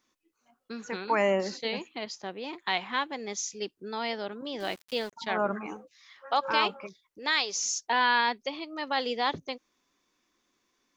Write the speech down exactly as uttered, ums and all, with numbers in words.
Uh-huh. Se puede decir. Sí, está bien. I haven't slept. No he dormido. I feel tired. No okay. Ah, okay. Nice. Uh, déjenme validar. Tengo